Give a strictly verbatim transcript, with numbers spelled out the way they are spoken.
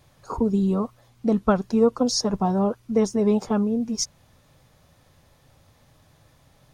judío del Partido Conservador desde Benjamin Disraeli.